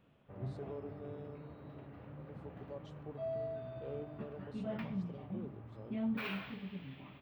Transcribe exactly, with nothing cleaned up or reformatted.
Por isso agora na, na faculdade de desporto é uma, era uma cena mais tranquila, percebes?